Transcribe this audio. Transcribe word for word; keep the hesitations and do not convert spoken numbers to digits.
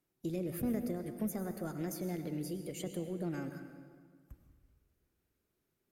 Il est le fondateur du Conservatoire national de musique de Châteauroux dans l'Indre.